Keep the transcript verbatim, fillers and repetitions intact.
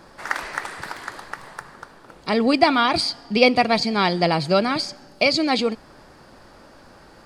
El vuit de març, Dia Internacional de les Dones, és una jornada